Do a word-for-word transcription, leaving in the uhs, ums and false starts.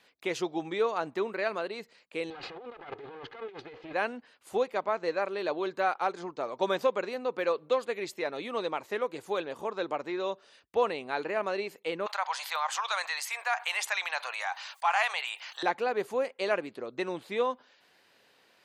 que sucumbió ante un Real Madrid que en la segunda parte, con los cambios de Zidane, fue capaz de darle la vuelta al resultado. Comenzó perdiendo, pero dos de Cristiano y uno de Marcelo, que fue el mejor del partido, ponen al Real Madrid en otra posición absolutamente distinta en esta eliminatoria. Para Emery, la clave fue el árbitro. Denunció